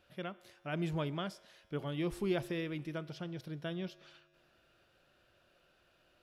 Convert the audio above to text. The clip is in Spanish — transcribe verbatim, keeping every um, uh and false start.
Ahora mismo hay más, pero cuando yo fui hace veintitantos años, treinta años,